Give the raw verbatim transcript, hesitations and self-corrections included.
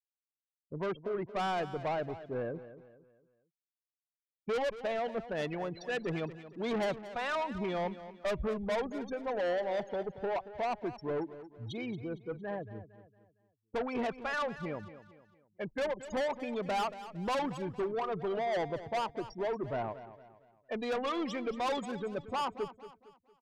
In verse forty-five, the Bible says, Philip found Nathanael and said to him, We have found him of whom Moses in the law and also the prophets wrote, Jesus of Nazareth. So we have found him. And Philip's talking about Moses, the one of the law the prophets wrote about. And the allusion to Moses and the prophets